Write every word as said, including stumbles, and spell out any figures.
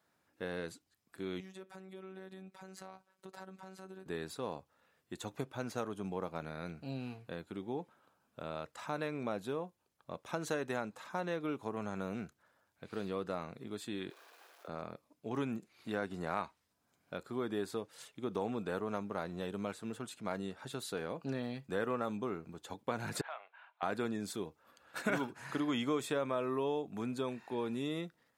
에, 그 유죄 판결을 내린 판사 또 다른 판사들에 대해서 적폐 판사로 좀 몰아가는 음. 에, 그리고 어, 탄핵마저 어, 판사에 대한 탄핵을 거론하는 그런 여당 이것이 어, 옳은 이야기냐 그거에 대해서 이거 너무 내로남불 아니냐 이런 말씀을 솔직히 많이 하셨어요. 네. 내로남불, 뭐 적반하장, 아전인수 그리고, 그리고 이것이야말로 문 정권이